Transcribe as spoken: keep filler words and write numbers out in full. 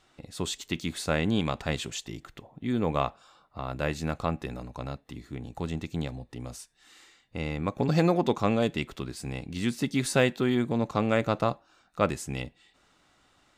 組織的負債にまあ対処していくというのが大事な観点なのかなっていうふうに個人的には思っています。えーまあ、この辺のことを考えていくとですね、技術的負債というこの考え方がですね、